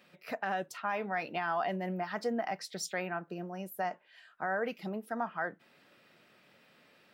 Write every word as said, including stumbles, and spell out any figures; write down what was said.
uh, time right now. And then imagine the extra strain on families that are already coming from a hard